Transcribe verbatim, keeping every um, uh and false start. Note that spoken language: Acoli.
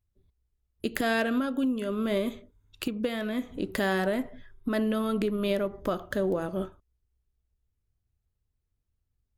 i kare ma gunyome ki bene i kare ma nongo gimito poke woko.